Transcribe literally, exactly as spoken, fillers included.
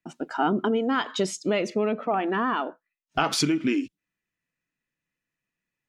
I've become. I mean, that just makes me want to cry now. Absolutely.